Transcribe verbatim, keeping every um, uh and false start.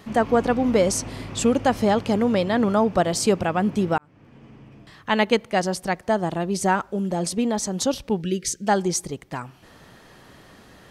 de quatre bombers surt a fer el que anomenen una operació preventiva. En aquest cas es tracta de revisar un dels vint ascensors públics del districte.